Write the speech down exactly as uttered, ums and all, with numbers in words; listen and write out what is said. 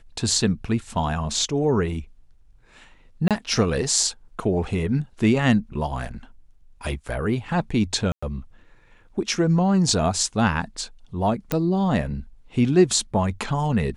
to simplify our story. Naturalists call him the antlion, a very happy term, which reminds us that, like the lion, he lives by carnage.